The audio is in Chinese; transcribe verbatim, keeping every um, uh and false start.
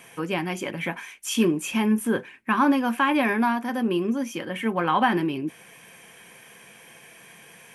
邮件他写的是请签字，然后那个发件人呢，他的名字写的是我老板的名字。